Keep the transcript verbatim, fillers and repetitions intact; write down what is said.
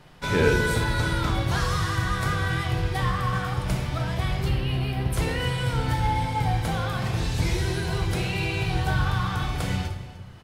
Kids.